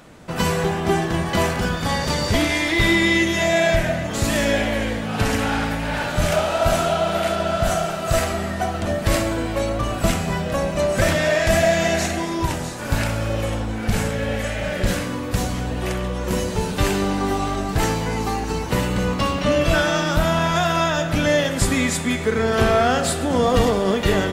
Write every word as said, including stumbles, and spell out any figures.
Keras